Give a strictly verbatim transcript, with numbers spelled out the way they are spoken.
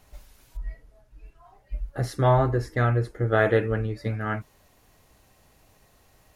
A small discount is provided when using non